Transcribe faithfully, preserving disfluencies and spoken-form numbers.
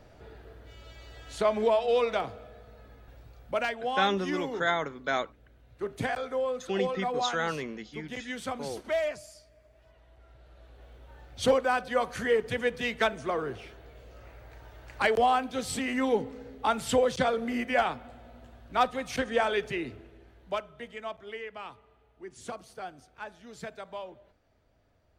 Some who are older. But I, I found a little crowd of about to tell those twenty people surrounding the huge to give you some bowl. Space so that your creativity can flourish. I want to see you on social media, not with triviality, but bigging up labor with substance as you set about